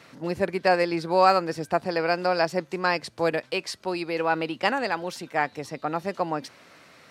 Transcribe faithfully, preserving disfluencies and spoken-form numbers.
muy cerquita de Lisboa, donde se está celebrando la séptima Expo, Expo Iberoamericana de la Música, que se conoce como